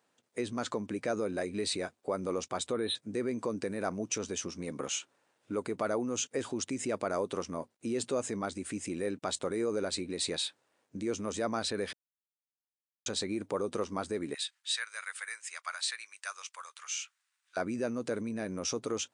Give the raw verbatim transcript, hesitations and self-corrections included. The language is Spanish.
Es más complicado en la iglesia, cuando los pastores deben contener a muchos de sus miembros. Lo que para unos es justicia para otros no, y esto hace más difícil el pastoreo de las iglesias. Dios nos llama a ser ejemplos a seguir por otros más débiles, ser de referencia para ser imitados por otros. La vida no termina en nosotros,